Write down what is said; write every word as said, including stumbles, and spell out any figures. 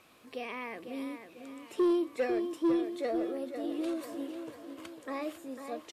Gabby, teacher, teacher, where do you see? I see such